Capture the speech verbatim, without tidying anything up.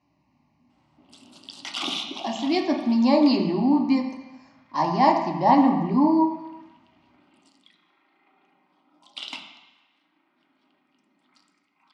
А Света меня не любит, а я тебя люблю.